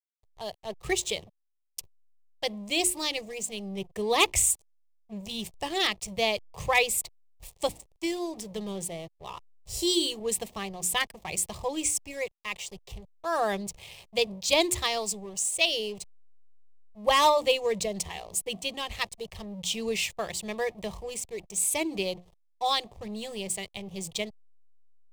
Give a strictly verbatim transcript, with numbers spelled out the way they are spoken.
a, a Christian. But this line of reasoning neglects the fact that Christ fulfilled the Mosaic law. He was the final sacrifice. The Holy Spirit actually confirmed that Gentiles were saved while they were Gentiles. They did not have to become Jewish first. Remember, the Holy Spirit descended on Cornelius and his Gentile